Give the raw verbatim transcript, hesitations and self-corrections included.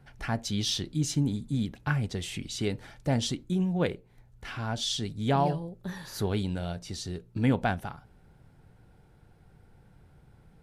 他即使一心一意地爱着许仙，但是因为他是妖，所以呢其实没有办法。